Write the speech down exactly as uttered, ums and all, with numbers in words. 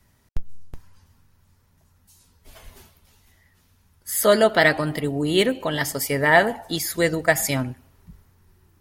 Solo para contribuir con la sociedad y su educación.